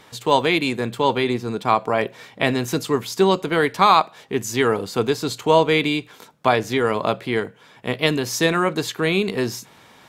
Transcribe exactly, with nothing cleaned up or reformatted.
It's twelve eighty, then twelve eighty is in the top right. And then since we're still at the very top, it's zero. So this is twelve eighty by zero up here. And the center of the screen is